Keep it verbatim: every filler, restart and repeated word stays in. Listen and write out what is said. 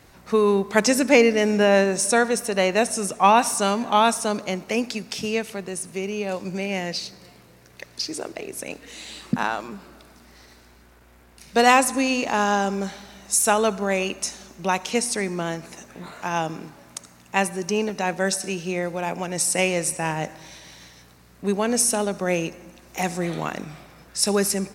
who participated in the service today. This was awesome, awesome. And thank you, Kia, for this video. Man, she, she's amazing. Um, but as we um, celebrate Black History Month, um, as the Dean of Diversity here, what I want to say is that we want to celebrate everyone. So it's important